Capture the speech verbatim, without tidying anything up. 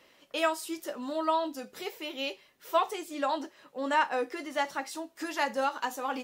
Et ensuite, mon land préféré, Fantasyland. On a euh, que des attractions que j'adore, à savoir les